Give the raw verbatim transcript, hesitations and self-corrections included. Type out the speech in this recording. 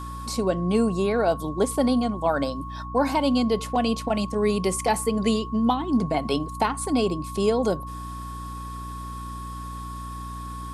To a new year of listening and learning. We're heading into twenty twenty-three discussing the mind-bending, fascinating field of